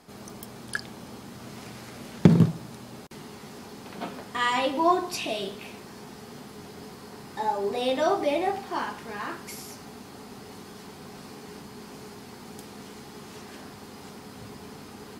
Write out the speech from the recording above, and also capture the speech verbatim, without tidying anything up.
I will take a little bit of Pop Rocks,